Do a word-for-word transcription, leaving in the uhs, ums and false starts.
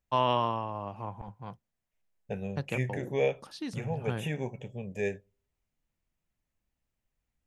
ああ、はあはあはあ。あの、なんかやっぱお究極はかしいですもんね。日本がはい。中国と組んで